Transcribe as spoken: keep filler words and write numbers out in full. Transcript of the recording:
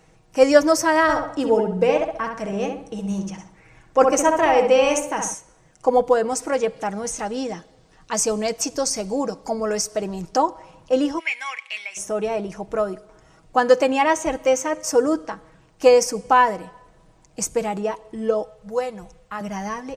que Dios nos ha dado y volver a creer en ellas. Porque es a través de estas como podemos proyectar nuestra vida hacia un éxito seguro, como lo experimentó el hijo menor en la historia del hijo pródigo, cuando tenía la certeza absoluta que de su padre esperaría lo bueno, agradable